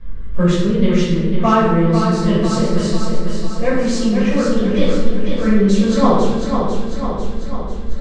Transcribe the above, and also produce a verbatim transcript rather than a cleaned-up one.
First initially five reels instead of six. Every senior short to bring this result.